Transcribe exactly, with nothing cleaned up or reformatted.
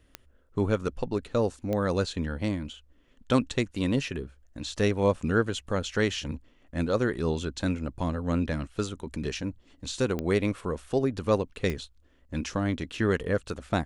who have the public health more or less in your hands, don't take the initiative and stave off nervous prostration and other ills attendant upon a run-down physical condition instead of waiting for a fully developed case and trying to cure it after the fact.